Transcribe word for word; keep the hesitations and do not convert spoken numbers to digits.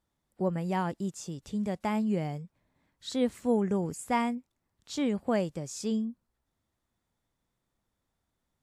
我们要一起听的单元是附录三，智慧的心。